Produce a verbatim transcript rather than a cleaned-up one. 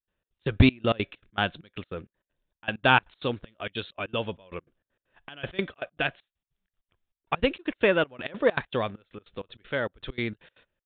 to be like Mads Mikkelsen. And that's something I just, I love about him. And I think that's, I think you could say that about every actor on this list, though, to be fair, between